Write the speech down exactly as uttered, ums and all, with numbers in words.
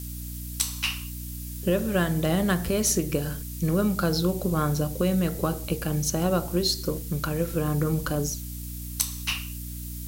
Reverand Diana Kesiga niwe mukazi w'okubanza kwemekwa ekanisa y'abakristo nka Reverand omukazi.